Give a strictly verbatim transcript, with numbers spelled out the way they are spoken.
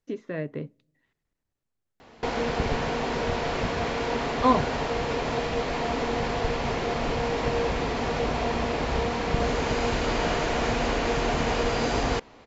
있어야 돼. 어,